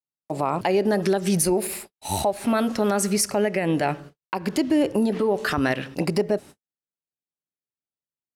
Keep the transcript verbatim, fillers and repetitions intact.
A jednak dla widzów Hoffman to nazwisko legenda. A gdyby nie było kamer, gdyby